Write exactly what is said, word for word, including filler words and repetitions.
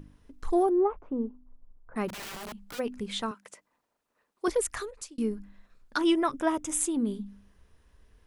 Poor Letty, cried Charlie, greatly shocked. What has come to you? Are you not glad to see me?